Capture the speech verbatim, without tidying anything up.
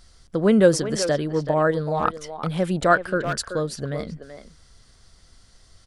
The windows of the study were barred and locked, and heavy dark curtains closed them in.